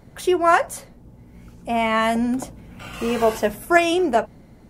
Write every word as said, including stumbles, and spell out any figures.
you want and be able to frame the